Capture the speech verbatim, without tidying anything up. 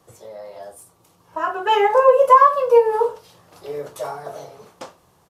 Serious. Papa Bear, who are you talking to? You darling.